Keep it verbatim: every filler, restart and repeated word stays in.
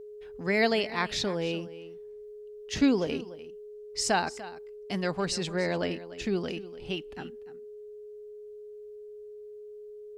rarely actually truly suck, and their horses rarely truly hate them.